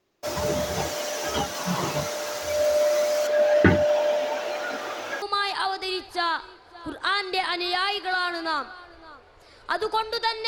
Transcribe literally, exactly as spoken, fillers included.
അവതരിച്ച ഖുർആന്റെ അനുയായികളാണ് നാം. അതുകൊണ്ട് തന്നെ